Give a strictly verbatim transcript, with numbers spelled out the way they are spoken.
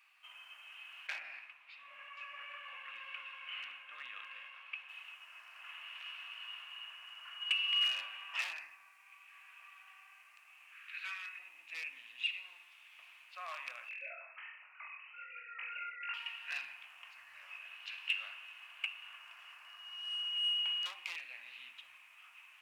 是因为体温的公布里头都有的。这种在理性照耀下，这个哲学都给人一种